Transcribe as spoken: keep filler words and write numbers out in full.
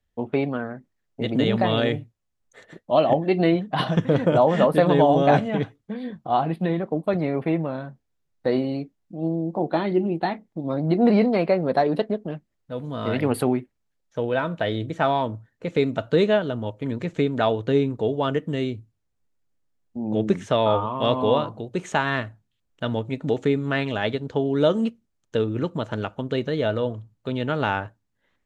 Bộ phim mà thì bị Disney dính ông cái. ơi. Ủa lộn Disney. Ờ, lộn lộn xem Disney một ông cảm ơi. nha. Ờ, Disney nó cũng có nhiều phim mà, thì ừ, có một cái dính nguyên tác mà dính dính ngay cái người ta yêu thích nhất nữa, Đúng thì nói chung là rồi. xui. Xui lắm, tại vì biết sao không, cái phim Bạch Tuyết á là một trong những cái phim đầu tiên của Walt Disney, Ừ. của Pixar, ờ, của Đó. của Pixar, là một những cái bộ phim mang lại doanh thu lớn nhất từ lúc mà thành lập công ty tới giờ luôn, coi như nó là